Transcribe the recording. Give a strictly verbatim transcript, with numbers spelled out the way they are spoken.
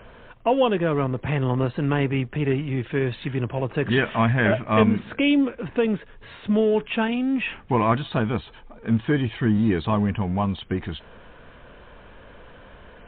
I want to go around the panel on this, and maybe, Peter, you first. You've been in politics. Yeah, I have. Uh, um, in the scheme of things, small change? Well, I'll just say this. In thirty-three years, I went on one speaker's